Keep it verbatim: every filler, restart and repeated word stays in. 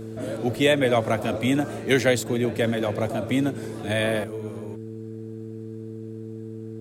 o que é melhor para Campina. Eu já escolhi o que é melhor para Campina. É,